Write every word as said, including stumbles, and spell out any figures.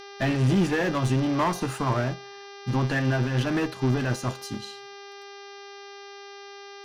Elle vivait dans une immense forêt dont elle n'avait jamais trouvé la sortie.